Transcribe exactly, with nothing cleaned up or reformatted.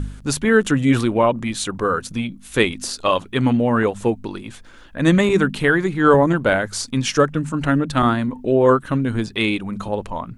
The spirits are usually wild beasts or birds, the fates of immemorial folk belief, and they may either carry the hero on their backs, instruct him from time to time, or come to his aid when called upon.